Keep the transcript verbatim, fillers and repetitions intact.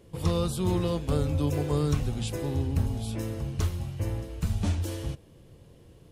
văzul o mându mă mândră-și pus.